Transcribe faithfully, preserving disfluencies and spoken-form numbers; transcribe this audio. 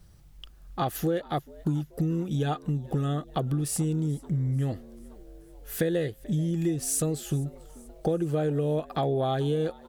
Afoué akpikun ya nglan abluseni nyon fele ile sansu Côte d'Ivoire lo awaye